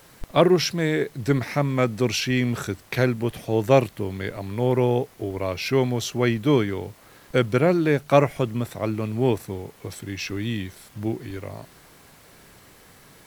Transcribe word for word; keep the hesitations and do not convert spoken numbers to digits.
الرشمة دمحمد درشيم خد كلبت حوضرتو مي أمنورو وراشومو سويدويو برلي قرحد مثعلن ووثو وفريشويف بو إيران